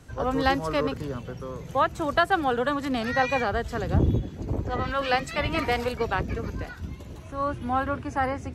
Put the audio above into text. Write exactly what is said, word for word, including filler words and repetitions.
अब हम लंच करने यहाँ पे तो बहुत छोटा सा मॉल रोड है, मुझे नैनीताल का ज़्यादा अच्छा लगा। तो अब हम लोग लंच करेंगे, then will go back to hotel. So mall road के सारे